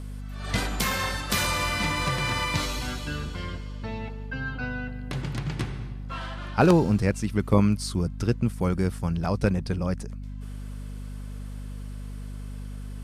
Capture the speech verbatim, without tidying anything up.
Hallo und herzlich willkommen zur dritten Folge von Lauter nette Leute.